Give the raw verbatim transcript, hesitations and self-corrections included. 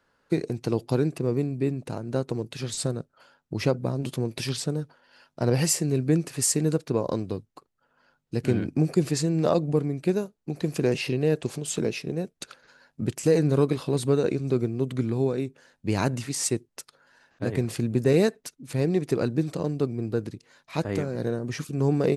انت لو قارنت ما بين بنت عندها تمنتاشر سنة وشاب عنده تمنتاشر سنة، انا بحس ان البنت في السن ده بتبقى انضج. لكن امم. ممكن في سن اكبر من كده، ممكن في العشرينات وفي نص العشرينات، بتلاقي ان الراجل خلاص بدأ ينضج النضج اللي هو ايه، بيعدي فيه الست. لكن ايوه. في البدايات فاهمني بتبقى البنت انضج من بدري. حتى ايوه. يعني انا بشوف ان هما ايه،